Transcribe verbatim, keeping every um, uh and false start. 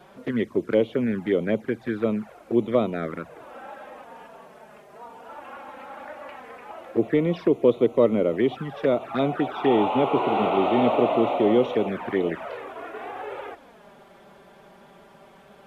Tim je Kuprešanin bio neprecizan u dva navrata. U finišu, posle kornera Višnjića, Antić je iz neposredne blizine propustio još jednu priliku.